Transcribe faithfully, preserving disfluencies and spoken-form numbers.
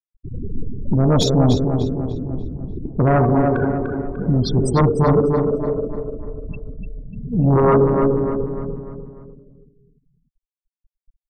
današnji praznik naše crkve je